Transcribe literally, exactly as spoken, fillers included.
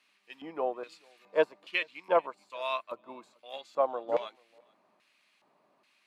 and you know this, as a kid, you never saw a goose all summer long.